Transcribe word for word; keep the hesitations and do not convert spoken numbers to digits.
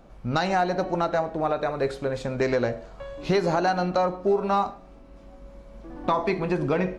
नाही आले तर पुन्हा त्या तुम्हाला त्यामध्ये एक्सप्लेनेशन दिलेलं आहे. हे झाल्यानंतर पूर्ण टॉपिक म्हणजे गणित